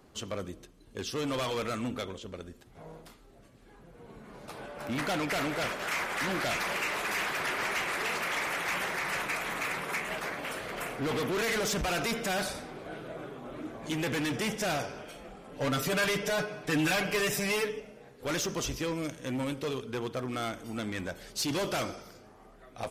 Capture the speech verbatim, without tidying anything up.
separatistas. El P S O E no va a gobernar nunca con los separatistas. Nunca, nunca, nunca, nunca. Lo que ocurre es que los separatistas, independentistas o nacionalistas, tendrán que decidir cuál es su posición en el momento de, de votar una, una enmienda. Si votan